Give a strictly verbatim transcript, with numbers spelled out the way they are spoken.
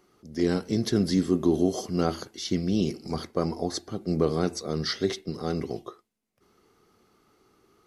Der intensive Geruch nach Chemie macht beim Auspacken bereits einen schlechten Eindruck.